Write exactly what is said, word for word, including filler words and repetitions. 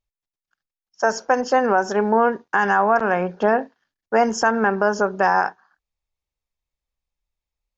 Suspension was removed an hour later when some members of the